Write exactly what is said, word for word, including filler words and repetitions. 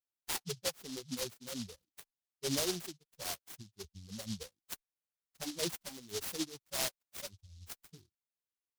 The bottom of most membranes. The names of the quarks who've written the membranes. And most commonly a single quark, sometimes two.